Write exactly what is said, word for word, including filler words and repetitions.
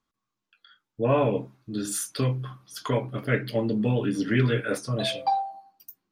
Wow, the stop-scope effect on the ball is really astonishing.